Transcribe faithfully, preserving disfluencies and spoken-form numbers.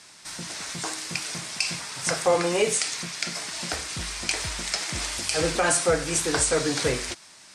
After four minutes, I will transfer this to the serving plate.